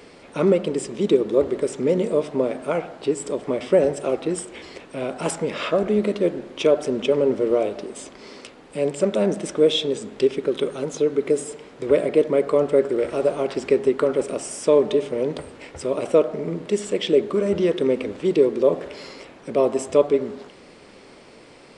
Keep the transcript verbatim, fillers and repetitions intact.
I'm making this video blog because many of my artists, of my friends artists, uh, ask me, how do you get your jobs in German varieties? And sometimes this question is difficult to answer because the way I get my contract, the way other artists get their contracts are so different. So I thought mm, this is actually a good idea to make a video blog about this topic.